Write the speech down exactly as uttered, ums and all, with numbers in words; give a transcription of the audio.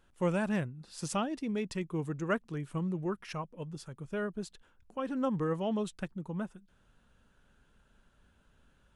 For that end, society may take over directly from the workshop of the psychotherapist quite a number of almost technical methods.